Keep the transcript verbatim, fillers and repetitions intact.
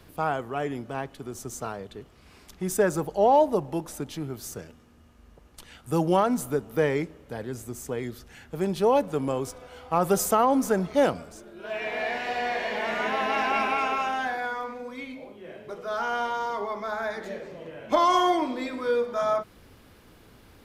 five, writing back to the society, he says, of all the books that you have sent, the ones that they, that is the slaves, have enjoyed the most are the psalms and hymns. I am weak, oh, yeah. but thou art mighty. Hold me with thy